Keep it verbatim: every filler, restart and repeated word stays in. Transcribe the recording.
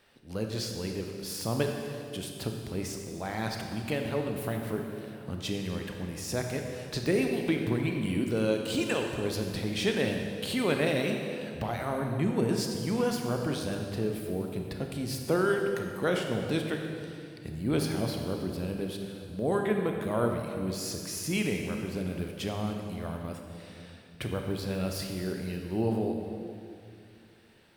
Legislative Summit just took place last weekend, held in Frankfurt on January twenty-second. Today we'll be bringing you the keynote presentation and Q and A by our newest U S representative for Kentucky's third Congressional District in the U S House of Representatives, Morgan McGarvey, who is succeeding Representative John Yarmuth to represent us here in Louisville.